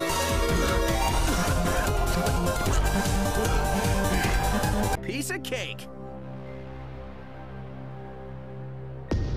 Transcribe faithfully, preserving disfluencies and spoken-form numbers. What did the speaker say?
Piece of cake.